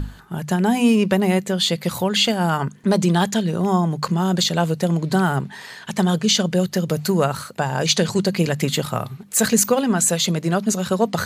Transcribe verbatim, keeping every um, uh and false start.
הטענה היא בין היתר שככל שהמדינת הלאום הוקמה בשלב יותר מוקדם, אתה מרגיש הרבה יותר בטוח בהשתייכות הקהילתית שלך. צריך לזכור למעשה שמדינות מזרח אירופה,